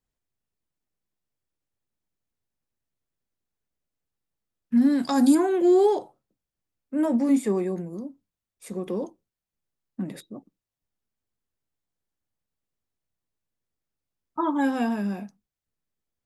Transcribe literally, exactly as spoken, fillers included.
うん、あ、日本語の文章を読む仕事なんですか？あ、はいはいはいはい。